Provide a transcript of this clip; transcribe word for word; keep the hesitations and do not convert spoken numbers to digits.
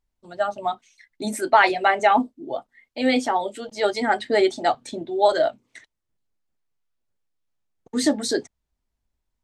什么叫什么李子爸盐搬江湖，因为小红书基友经常推的也挺的挺多的。不是不是，